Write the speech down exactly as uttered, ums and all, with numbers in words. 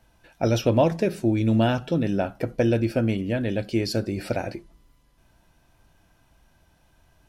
Alla sua morte fu inumato nella cappella di famiglia nella chiesa dei Frari.